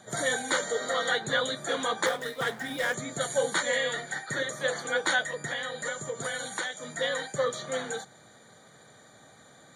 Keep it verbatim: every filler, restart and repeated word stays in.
Another one like Nelly, fill my belly like B I G's up, hold down. Clear sets from that type of pound, wrap around, back them down, first string.